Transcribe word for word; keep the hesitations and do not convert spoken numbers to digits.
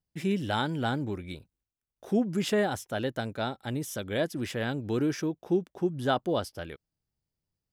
हीं ल्हान ल्हान भुरगीं. खूब विशय आसताले तांकां आनी सगळ्याच विशयांक बऱ्योशो खूब खूब जापो आसताल्यो.